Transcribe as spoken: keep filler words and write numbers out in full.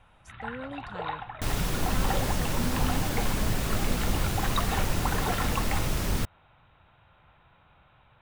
Thoroughly tired.